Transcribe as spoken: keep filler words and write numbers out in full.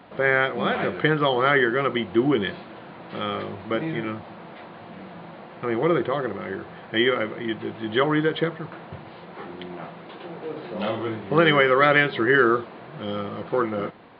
That, well, that depends on how you're going to be doing it. Uh, but, you know, I mean, what are they talking about here? Now, you, you, did y'all read that chapter? No. No. Well, anyway, the right answer here, uh, according to